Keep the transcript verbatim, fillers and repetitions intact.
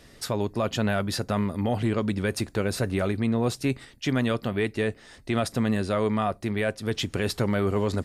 svalu utlačené, aby sa tam mohli robiť veci, ktoré sa diali v minulosti. Čím menej o tom viete, tým vás to menej zaujíma a tým viac, väčší priestor majú rôzne